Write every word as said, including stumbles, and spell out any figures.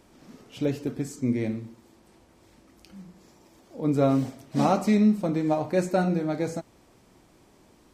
schlechte Pisten gehen. Unser Martin, von dem wir auch gestern, den wir gestern